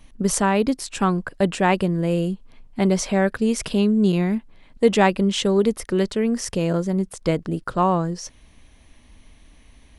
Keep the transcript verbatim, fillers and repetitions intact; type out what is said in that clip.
Beside its trunk a dragon lay, and as Heracles came near, the dragon showed its glittering scales and its deadly claws.